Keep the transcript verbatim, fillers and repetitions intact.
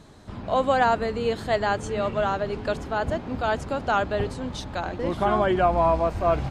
Ով որ ավելի խելացի, ով որ ավելի կրթված է, իմ կարծիքով տարբերություն չկա։ Որքանով է իրավահավասար